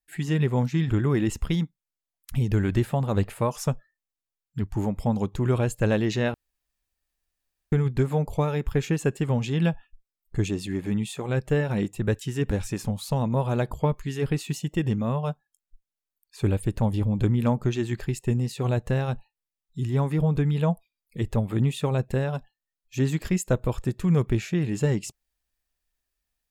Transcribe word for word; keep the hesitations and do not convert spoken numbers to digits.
diffuser l'évangile de l'eau et l'esprit et de le défendre avec force. Nous pouvons prendre tout le reste à la légère, que nous devons croire et prêcher cet évangile, que Jésus est venu sur la terre, a été baptisé, versé son sang à mort à la croix, puis est ressuscité des morts. Cela fait environ deux mille ans que Jésus-Christ est né sur la terre. Il y a environ deux mille ans, étant venu sur la terre, Jésus-Christ a porté tous nos péchés et les a expiés.